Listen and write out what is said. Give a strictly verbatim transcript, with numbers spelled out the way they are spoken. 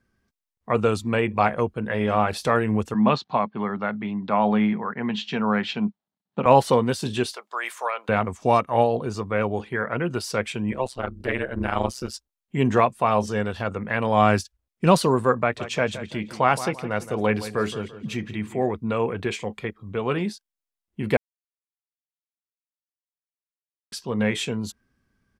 are those made by OpenAI, starting with their most popular, that being DALL-E or image generation. But also, and this is just a brief rundown of what all is available here under this section, you also have data analysis. You can drop files in and have them analyzed. You can also revert back to ChatGPT Classic, and that's the latest version of G P T four with no additional capabilities. You've got explanations